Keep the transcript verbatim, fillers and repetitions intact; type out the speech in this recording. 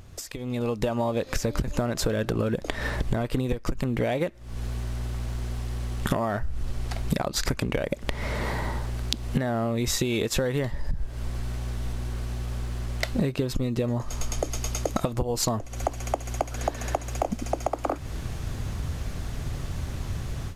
It's giving me a little demo of it because I clicked on it, so I had to load it. Now I can either click and drag it, or yeah, I'll just click and drag it. Now you see it's right here. It gives me a demo of the whole song.